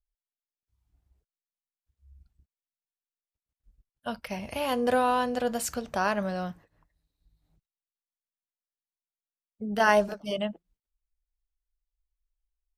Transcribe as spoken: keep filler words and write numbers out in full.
Ok, eh, andrò, andrò ad ascoltarmelo. Dai, va bene.